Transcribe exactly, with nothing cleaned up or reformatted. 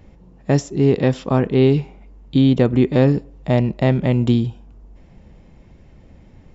S A F R A E W L and M N D